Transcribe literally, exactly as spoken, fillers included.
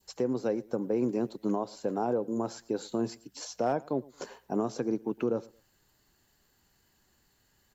Temos aí também dentro do nosso cenário algumas questões que destacam a nossa agricultura